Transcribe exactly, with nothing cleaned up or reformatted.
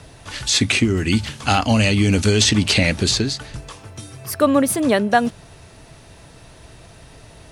security uh, on our university campuses. 스콧 모리슨 연방